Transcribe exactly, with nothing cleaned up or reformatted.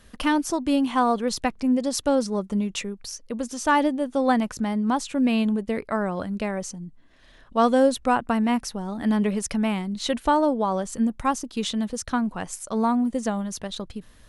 A council being held respecting the disposal of the new troops, it was decided that the Lennox men must remain with their earl in garrison, while those brought by Maxwell and under his command should follow Wallace in the prosecution of his conquests along with his own especial people.